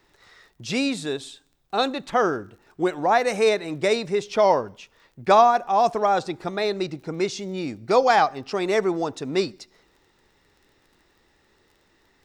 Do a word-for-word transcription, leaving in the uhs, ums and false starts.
Jesus, undeterred, went right ahead and gave His charge. God authorized and commanded me to commission you. Go out and train everyone to meet